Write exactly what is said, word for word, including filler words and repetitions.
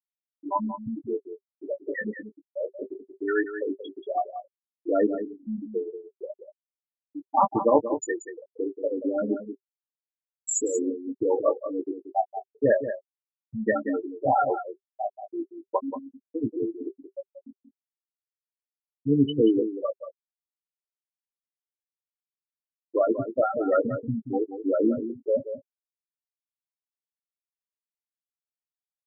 So you go up on the yeah, down down to the wild. Let me show you what you're like. Right, right, right, right, right, right, right, right.